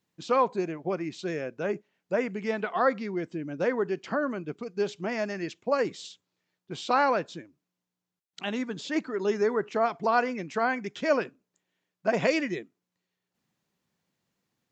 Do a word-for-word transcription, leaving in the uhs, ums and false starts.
insulted at what he said. They, they began to argue with him, and they were determined to put this man in his place, to silence him. And even secretly, they were try, plotting and trying to kill him. They hated him.